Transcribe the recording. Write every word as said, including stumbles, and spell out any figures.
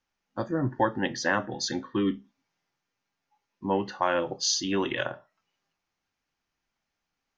Other important examples include motile cilia.